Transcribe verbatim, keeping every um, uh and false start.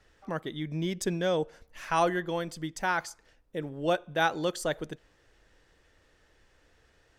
market. You need to know how you're going to be taxed and what that looks like with the